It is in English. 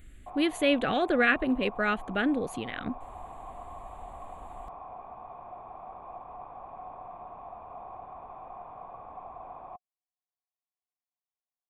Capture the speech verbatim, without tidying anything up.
We have saved all the wrapping paper off the bundles, you know.